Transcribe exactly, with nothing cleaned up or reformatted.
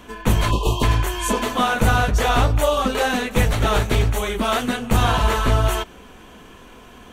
சும்மா ராஜா போல கெத்தானி போய் வானன்